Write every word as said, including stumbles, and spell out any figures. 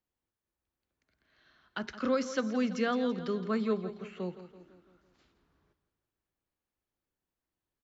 Открой с собой диалог, долбоёбы кусок.